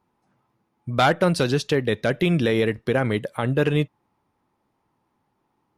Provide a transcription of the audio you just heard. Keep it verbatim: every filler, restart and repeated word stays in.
Barton suggested a thirteen-layered pyramid underneath